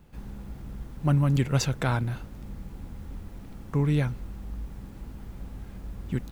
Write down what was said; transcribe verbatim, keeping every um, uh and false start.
มันวันหยุดราชการนะรู้หรือยังหยุด